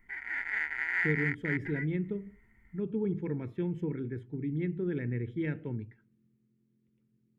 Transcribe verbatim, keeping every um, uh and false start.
pero en su aislamiento no tuvo información sobre el descubrimiento de la energía atómica.